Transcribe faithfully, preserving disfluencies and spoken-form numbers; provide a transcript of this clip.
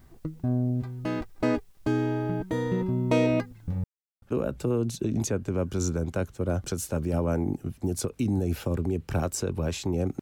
Była to inicjatywa prezydenta, która przedstawiała w nieco innej formie pracę właśnie